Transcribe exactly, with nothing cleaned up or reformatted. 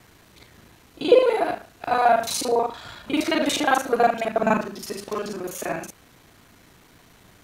И э, все. И в следующий раз, когда мне понадобится использовать сенс,